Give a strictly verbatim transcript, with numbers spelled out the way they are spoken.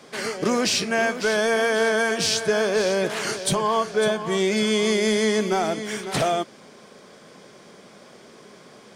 روش نوشته تا ببینن